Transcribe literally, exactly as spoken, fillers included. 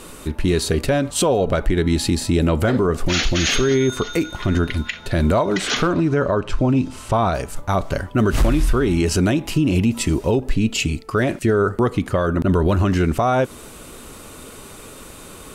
P S A ten, sold by P W C C in November of twenty twenty-three for eight hundred ten dollars. Currently, there are twenty-five out there. Number twenty-three is a nineteen eighty-two O P G Grant Fuhr rookie card, number one hundred five.